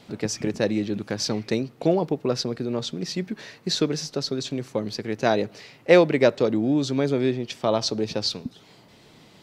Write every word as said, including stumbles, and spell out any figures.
do que a Secretaria de Educação tem com a população aqui do nosso município e sobre essa situação desse uniforme. Secretária, é obrigatório o uso? Mais uma vez a gente falar sobre esse assunto.